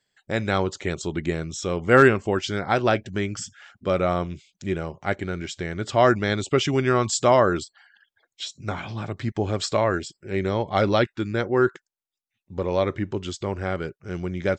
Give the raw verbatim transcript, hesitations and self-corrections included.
and now it's canceled again. So very unfortunate. I liked Minx, but um, you know, I can understand. It's hard, man, especially when you're on Starz. Just not a lot of people have Starz. You know, I like the network, but a lot of people just don't have it. And when you got